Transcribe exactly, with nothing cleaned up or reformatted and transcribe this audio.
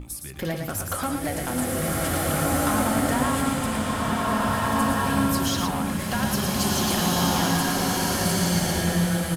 vielleicht was komplett anderes. Aber da hinzuschauen, da zu